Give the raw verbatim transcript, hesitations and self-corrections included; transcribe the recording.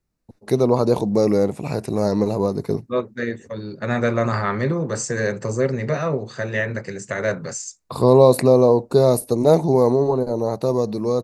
كده الواحد ياخد باله يعني في الحاجات اللي هو هيعملها بعد كده. خلاص زي الفل، انا ده اللي انا هعمله، بس انتظرني بقى وخلي عندك الاستعداد بس. خلاص، لا لا اوكي، هستناك. وعموما يعني هتابع دلوقتي